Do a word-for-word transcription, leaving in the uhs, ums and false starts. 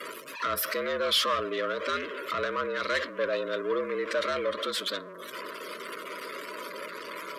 Azken erasoaldi honetan, alemaniarrek beraien helburu militarra lortu zuten.